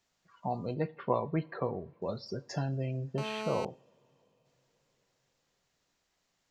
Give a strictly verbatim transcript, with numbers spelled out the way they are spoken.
Um, Electra Rico was attending the show.